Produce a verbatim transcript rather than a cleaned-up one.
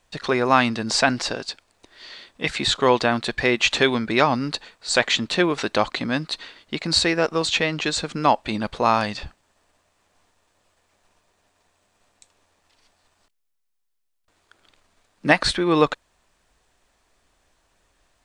vertically aligned and centered. If you scroll down to page two and beyond, section two of the document, you can see that those changes have not been applied. Next we will look